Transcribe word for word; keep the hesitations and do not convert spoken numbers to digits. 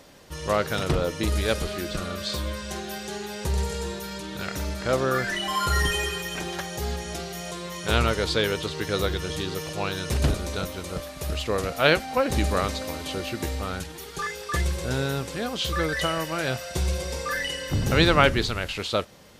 Rod kind of uh, beat me up a few times. Alright, recover. And I'm not going to save it just because I can just use a coin in, in the dungeon to restore it. I have quite a few bronze coins, so it should be fine. Uh, yeah, let's just go to the Tower of Maya. I mean, there might be some extra stuff